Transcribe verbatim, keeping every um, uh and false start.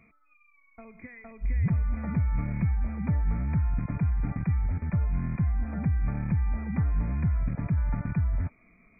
Okay, okay.